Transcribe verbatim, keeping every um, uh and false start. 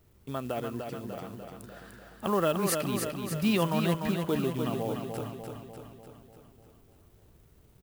di mandare l'ultimo brano. Allora lui scrive: Dio non è più quello di una volta.